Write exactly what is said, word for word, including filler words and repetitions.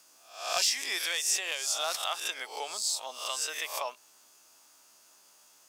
Als jullie het weten, serieus, laat het achter in de comments. Want dan zit ik van...